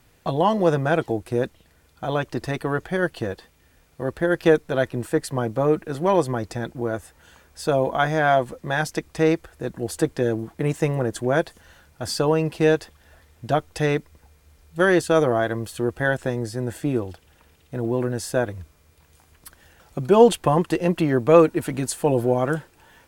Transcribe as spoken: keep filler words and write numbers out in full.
Along with a medical kit, I like to take a repair kit. A repair kit that I can fix my boat as well as my tent with. So I have mastic tape that will stick to anything when it's wet, a sewing kit, duct tape, various other items to repair things in the field in a wilderness setting. A bilge pump to empty your boat if it gets full of water.